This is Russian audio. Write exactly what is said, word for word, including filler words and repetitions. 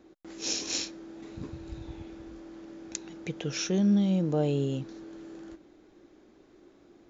петушиные бои